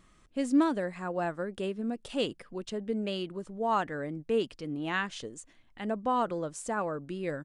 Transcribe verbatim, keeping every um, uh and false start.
His mother, however, gave him a cake which had been made with water and baked in the ashes, and a bottle of sour beer.